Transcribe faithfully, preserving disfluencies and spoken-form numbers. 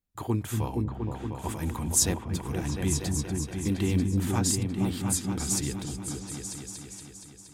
Grundform, auf ein Konzept oder ein Bild, in dem fast nichts passiert.